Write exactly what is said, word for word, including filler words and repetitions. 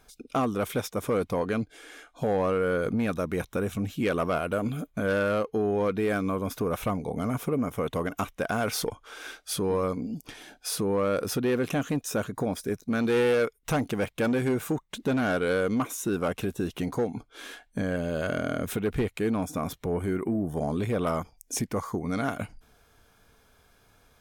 allra flesta företagen har medarbetare från hela världen eh, och det är en av de stora framgångarna för de här företagen att det är så. Så, så, så det är väl kanske inte särskilt konstigt, men det är tankeväckande hur fort den här massiva kritiken kom. Eh, för det pekar ju någonstans på hur ovanlig hela situationen är.